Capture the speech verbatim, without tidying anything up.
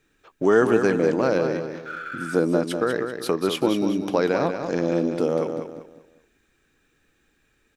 wherever they may lay, then that's great. So this one played out, and uh,